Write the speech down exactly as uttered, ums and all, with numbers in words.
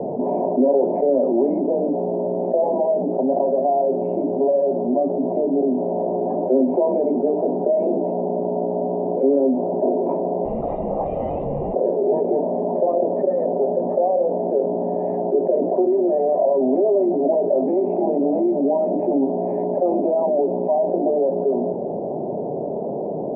No apparent reason. Formalin, formaldehyde, sheep blood, monkey kidney, and so many different things. And what it's saying that the products that, that they put in there are really what eventually lead one to come down with possibly a